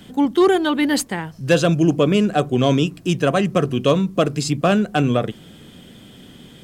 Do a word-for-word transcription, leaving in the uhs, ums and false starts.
Cultura en el benestar. Desenvolupament econòmic i treball per tothom participant en la riquesa.